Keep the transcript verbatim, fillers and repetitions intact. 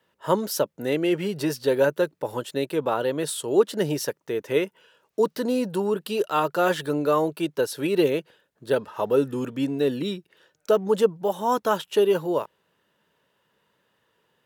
हम सपने में भी जिस जगह तक पहुँचने के बारे में सोच नहीं सकते थे, उतनी दूर की आकाशगंगाओं की तस्वीरें जब हबल दूरबीन ने लीं तब मुझे बहुत आश्चर्य हुआ।